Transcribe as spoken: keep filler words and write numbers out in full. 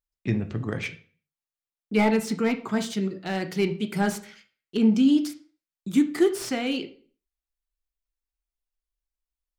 in the progression? Yeah, that's a great question, uh, Clint, because indeed you could say